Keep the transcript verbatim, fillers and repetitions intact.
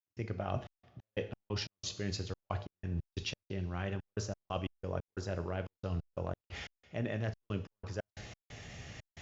think about the emotional experience as they're walking in to check in, right? And what does that lobby feel like? What does that arrival zone feel like? And and that's really important because